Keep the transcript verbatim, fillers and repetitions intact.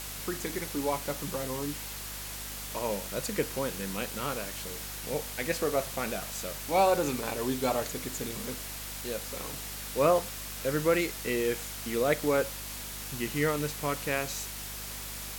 free ticket if we walked up in bright orange? Oh, that's a good point. They might not, actually. Well, I guess we're about to find out, so. Well, it doesn't matter. We've got our tickets anyway. Yeah. So. Well, everybody, if you like what you hear on this podcast,